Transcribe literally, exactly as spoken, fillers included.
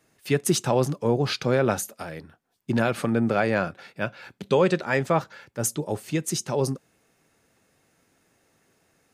vierzigtausend Euro Steuerlast ein innerhalb von den drei Jahren. Ja, bedeutet einfach, dass du auf vierzigtausend